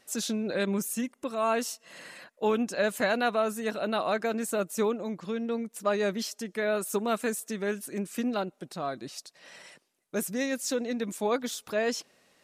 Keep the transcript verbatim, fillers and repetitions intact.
äh, Musikbereich. Und äh, ferner war sie an der Organisation und Gründung zweier wichtiger Sommerfestivals in Finnland beteiligt. Was wir jetzt schon in dem Vorgespräch